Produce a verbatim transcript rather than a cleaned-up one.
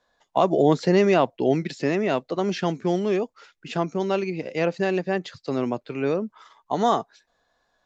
Abi on sene mi yaptı, on bir sene mi yaptı? Adamın şampiyonluğu yok. Bir Şampiyonlar Ligi yarı finaline falan çıktı sanırım, hatırlıyorum. Ama